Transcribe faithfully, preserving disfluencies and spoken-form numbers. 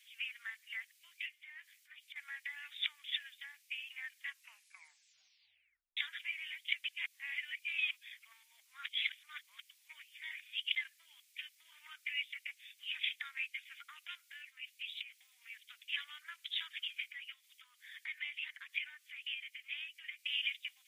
vermediler. Bugün də məhkəmədə son sözlər deyilən nə oldu? Çox verilir çünki əyriyim, maçsızlar, o yerliklər bu, vurma döyüşədə niyə şidam edirsiniz? Adam ölmür, bir şey olmuyordu. Yalandan bıçaq izi də yoxdur. Əməliyyat operasiya yeridir. Nəyə görə deyilir ki, bu